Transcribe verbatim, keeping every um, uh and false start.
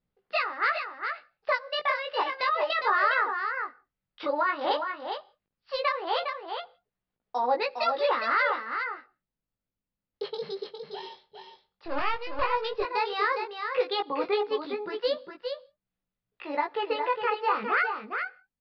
자, 상대방을 잘 떠올려봐. 좋아해? 좋아해? 싫어해? 싫어해? 어느 쪽이야? 좋아하는 사람이 준다면 그게 뭐든지 기쁘지? 그렇게 생각하지 않아?